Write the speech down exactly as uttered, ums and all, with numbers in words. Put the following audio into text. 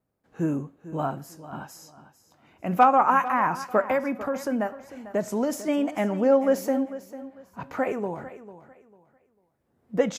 who loves us. And Father, I ask for every person that, that's listening and will listen, I pray, Lord, that